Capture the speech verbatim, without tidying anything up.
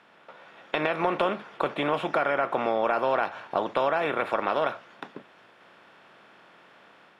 En Edmonton continuó su carrera como oradora, autora y reformadora.